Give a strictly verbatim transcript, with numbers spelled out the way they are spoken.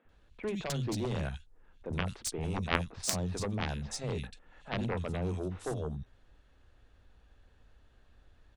Three times a year, the nuts being about the size of a man's head and of an oval form.